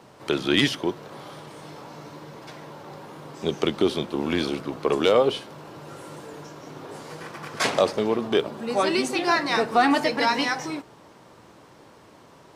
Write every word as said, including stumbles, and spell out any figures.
за изход, непрекъснато влизаш да управляваш, аз не го разбирам. Влиза ли сега някой? Какво имате предвид?